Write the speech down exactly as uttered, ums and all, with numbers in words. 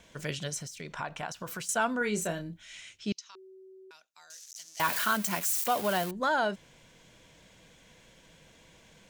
Revisionist History podcast, where for some reason he talks about art in that context. But what I love